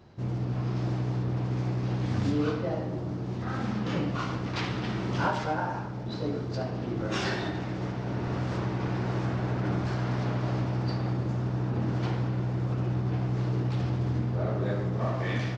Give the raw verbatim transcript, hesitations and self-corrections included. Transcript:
Need that. I try. Stay with Saint Peter. Well, we have a problem.